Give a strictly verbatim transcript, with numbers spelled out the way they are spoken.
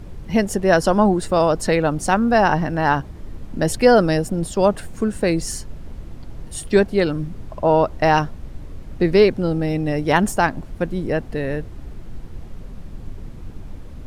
hen til det her sommerhus for at tale om samvær. Han er maskeret med sådan en sort fullface styrthjelm og er bevæbnet med en øh, jernstang, fordi at øh,